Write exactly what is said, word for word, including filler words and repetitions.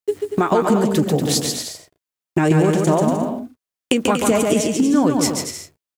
maar ook in de toekomst. Nou, je hoort het al. In praktijk is het nooit